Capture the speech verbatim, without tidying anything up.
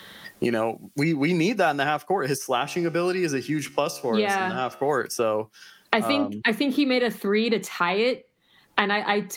you know, we, we need that in the half court. His slashing ability is a huge plus for yeah. us in the half court. So I think, um, I think he made a three to tie it. And I, I